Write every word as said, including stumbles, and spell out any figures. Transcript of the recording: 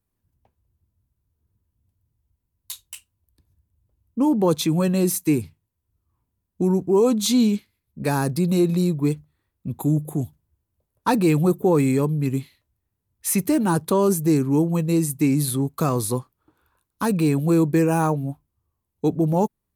N'ụbọchị Wenesde, urukpu ojii ga-adị n'eluigwe nke ukwuu. A ga-enwekwa ọyịyọ mmiri. Site na Tọzde ruo Wenesde izu ụka ọzọ, a ga-enwe obere anwụ, okpomọkụ